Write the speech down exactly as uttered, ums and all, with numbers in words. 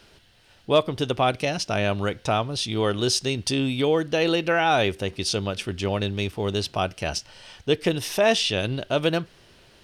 Welcome to the podcast. I am Rick Thomas. You are listening to Your Daily Drive. Thank you so much for joining me for this podcast. The confession of an